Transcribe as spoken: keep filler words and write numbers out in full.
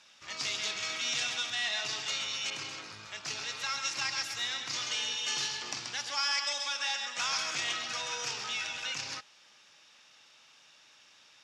And change the beauty of the melody until it sounds just like a symphony. That's why I go for that rock and roll music.